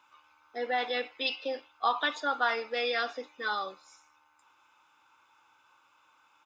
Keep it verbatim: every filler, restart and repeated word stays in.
A radio beacon, all controlled by radio signals.